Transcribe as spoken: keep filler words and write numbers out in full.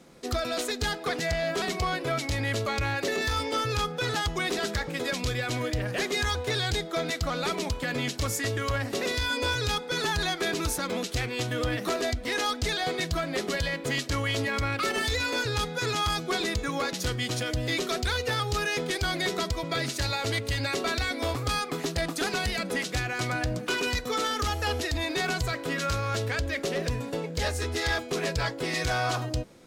Kolosija konye ay monyo ngini parani Yongolo pela bweja kakije muria muria Egiro kile niko niko la mukia ni kusidue Yongolo pela leme nusa mukia ni due Kole giro kile niko ni gwele tidui nyamani Ana yongolo pela agweli duwa chobi chobi Iko doja uri kinongi kokuba ishala miki na balango mam Ejono ya tigarama Ana ikula rwada tini nero sakiro kateke Kesi tie pure takiro